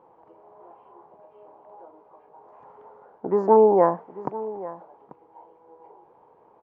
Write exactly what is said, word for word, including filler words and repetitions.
без меня без меня